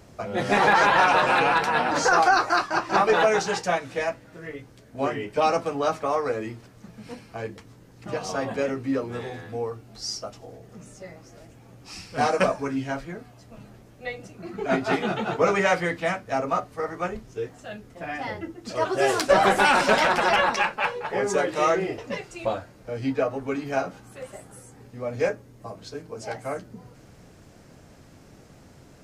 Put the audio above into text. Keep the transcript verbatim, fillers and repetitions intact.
So, how many players this time, Cap? Three. One Three. Got up and left already. I guess oh. I'd better be a little more subtle. Seriously. Add them up. What do you have here? nineteen. nineteen. What do we have here, Cap? Add them up for everybody. Six. Ten. Ten. Double down. What's that card? Fifteen. Five. Uh, he doubled. What do you have? Six. You want to hit? Obviously. What's yes. that card?